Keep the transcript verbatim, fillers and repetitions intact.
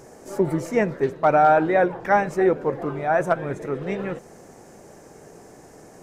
suficientes para darle alcance y oportunidades a nuestros niños.